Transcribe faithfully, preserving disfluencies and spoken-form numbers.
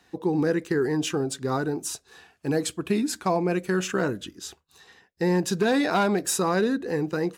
local Medicare insurance guidance and expertise called Medicare Strategies. And today I'm excited and thankful